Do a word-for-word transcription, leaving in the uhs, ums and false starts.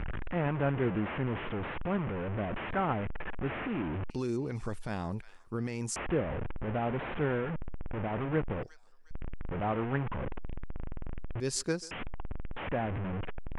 and under the sinister splendor of that sky, the sea, blue and profound, remains still, without a stir, without a ripple, without a wrinkle. Viscous, stagnant,